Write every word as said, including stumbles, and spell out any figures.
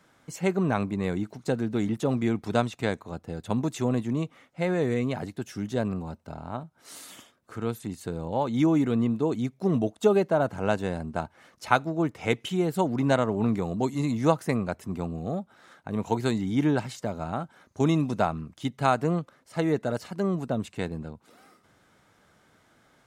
세금 낭비네요. 입국자들도 일정 비율 부담시켜야 할 것 같아요. 전부 지원해주니 해외여행이 아직도 줄지 않는 것 같다. 그럴 수 있어요. 이오일오 님도 입국 목적에 따라 달라져야 한다. 자국을 대피해서 우리나라로 오는 경우, 뭐 유학생 같은 경우, 아니면 거기서 이제 일을 하시다가 본인 부담, 기타 등 사유에 따라 차등 부담시켜야 된다고.